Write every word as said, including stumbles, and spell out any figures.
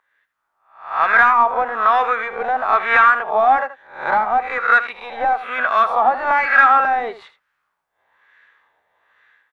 हमरा अपन नव विपणन अभियान पर ग्राहक के प्रतिक्रिया सुनि असहज लागि रहल अछि।